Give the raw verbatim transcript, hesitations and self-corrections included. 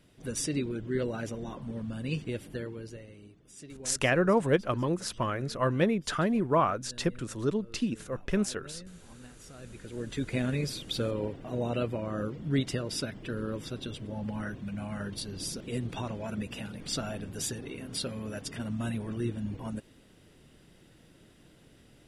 The city would realize a lot more money if there was a citywide... Scattered over it among the spines are many tiny rods tipped with little teeth or pincers. On that side, because we're in two counties, so a lot of our retail sector, such as Walmart, Menards, is in Pottawatomie County side of the city, and so that's kind of money we're leaving on the